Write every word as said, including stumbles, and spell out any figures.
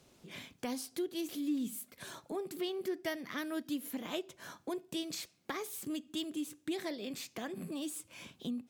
dass du das liest. Und wenn du dann auch noch die Freude und den Spaß, mit dem das Bücherl entstanden ist, in